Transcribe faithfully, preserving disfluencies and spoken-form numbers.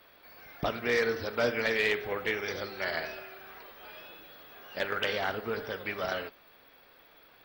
பல்வேறு சட்டங்களிலே போட்டியிடுகின்ற என்னுடைய அருமை தம்பிமார்கள்